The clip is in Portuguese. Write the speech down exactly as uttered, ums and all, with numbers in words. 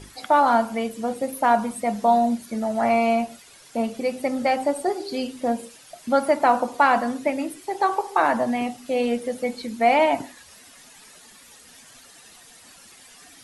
Te falar, às vezes você sabe se é bom, se não é. E aí, queria que você me desse essas dicas. Você tá ocupada? Não sei nem se você tá ocupada, né? Porque se você tiver,